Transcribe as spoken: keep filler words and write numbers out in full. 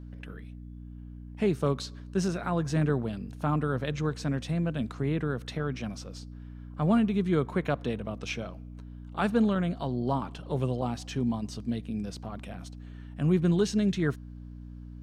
Factory. Hey folks, this is Alexander Wynn, founder of Edgeworks Entertainment and creator of Terra Genesis. I wanted to give you a quick update about the show. I've been learning a lot over the last two months of making this podcast, and we've been listening to your